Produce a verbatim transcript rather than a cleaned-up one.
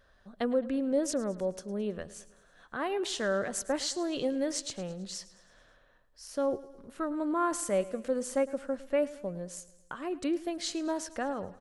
and would be miserable to leave us, I am sure, especially in this change. So, for Mamma's sake and for the sake of her faithfulness, I do think she must go.